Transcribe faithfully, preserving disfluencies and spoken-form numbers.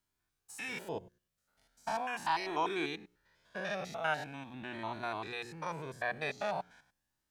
삼월 사일 월요일 하시는 분들 많아요. 생방송 잘 돼서